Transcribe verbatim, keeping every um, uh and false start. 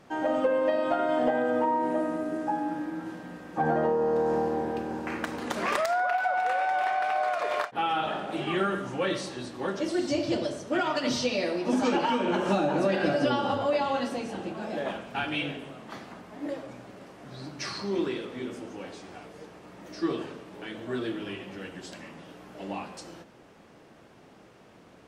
Your voice is gorgeous. It's ridiculous. We're all going to share. We decided. Oh, good, good. I like that. All, we all want to say something. Go ahead. Yeah. I mean, truly a beautiful voice you have. Truly. I really, really enjoyed your singing. A lot.